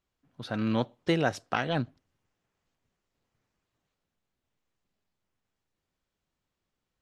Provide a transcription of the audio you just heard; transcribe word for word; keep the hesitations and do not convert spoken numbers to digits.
O sea, no te las pagan.